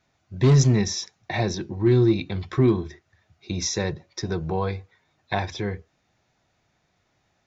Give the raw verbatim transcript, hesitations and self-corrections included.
"Business has really improved," he said to the boy after